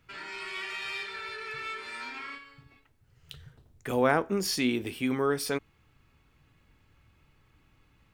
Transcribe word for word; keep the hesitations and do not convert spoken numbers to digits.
Go out and see the humorous and